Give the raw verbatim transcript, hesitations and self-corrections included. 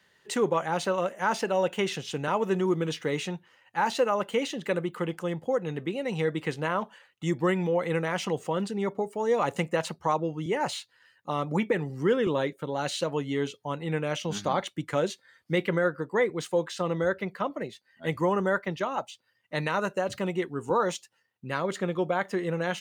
Too, about asset, asset allocation. So now with the new administration, asset allocation is going to be critically important in the beginning here, because now do you bring more international funds into your portfolio? I think that's a probably yes. Um, we've been really light for the last several years on international mm-hmm. stocks because Make America Great was focused on American companies right. and growing American jobs. And now that that's going to get reversed, now it's going to go back to international